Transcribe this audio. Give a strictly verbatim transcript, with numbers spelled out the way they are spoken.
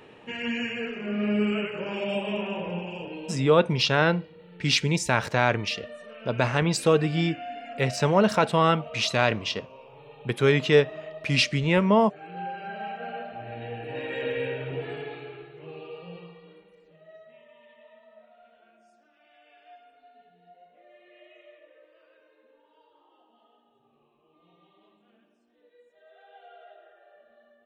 زیاد میشن پیش بینی سخت‌تر میشه و به همین سادگی احتمال خطا هم بیشتر میشه، به طوری که پیش بینی ما